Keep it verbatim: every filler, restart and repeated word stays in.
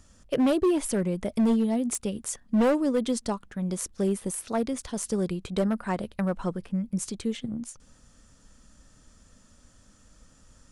It may be asserted that in the United States, no religious doctrine displays the slightest hostility to democratic and republican institutions.